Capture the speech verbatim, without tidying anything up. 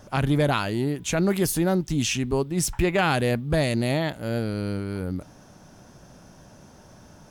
arriverai, ci hanno chiesto in anticipo di spiegare bene eh,